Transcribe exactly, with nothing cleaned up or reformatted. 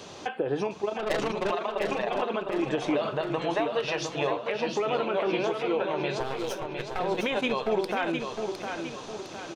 És un problema de, és un problema de, és un problema de mentalització. De, de model de gestió. És un problema de mentalització. El més important.